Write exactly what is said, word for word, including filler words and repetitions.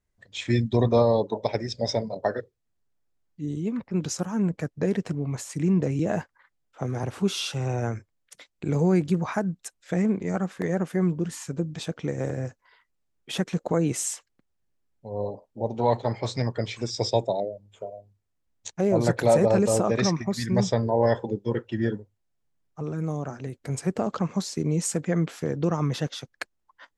كانش فيه الدور ده دور ده حديث مثلا او حاجه؟ يمكن بصراحة إن كانت دايرة الممثلين ضيقة، فما عرفوش آه، اللي هو يجيبوا حد فاهم يعرف يعرف يعمل دور السادات بشكل آه، بشكل كويس. وبرضه اكرم حسني ما كانش لسه ساطع يعني، أيوة، فقال إذا لك كان لا، ده ساعتها ده لسه ده أكرم ريسك كبير حسني. مثلا ان هو ياخد الدور الكبير ده. الله ينور عليك، كان ساعتها أكرم حسني لسه بيعمل في دور عم شكشك.